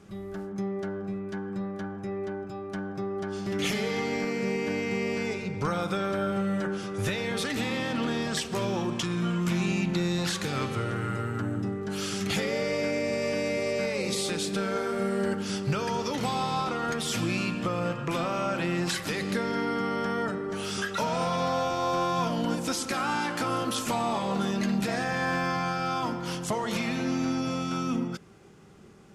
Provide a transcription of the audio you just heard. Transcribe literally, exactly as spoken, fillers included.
Hey, brother, there's an endless road to rediscover. Hey, sister, know the water's sweet, but blood is thicker. Oh, if the sky comes falling down for you.